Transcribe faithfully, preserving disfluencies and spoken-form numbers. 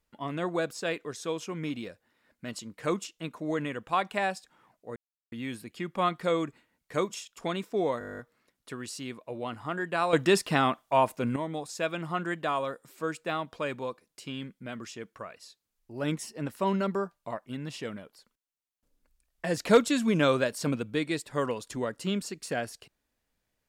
on their website or social media. Mention Coach and Coordinator Podcast or use the coupon code coach twenty-four to receive a one hundred dollars discount off the normal seven hundred dollars First Down Playbook team membership price. Links and the phone number are in the show notes. As coaches, we know that some of the biggest hurdles to our team success